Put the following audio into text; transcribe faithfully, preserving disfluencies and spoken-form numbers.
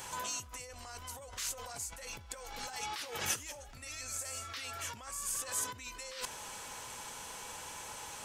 Ether in my throat, so I stay dope like coke. Hope niggas ain't think my success will be there.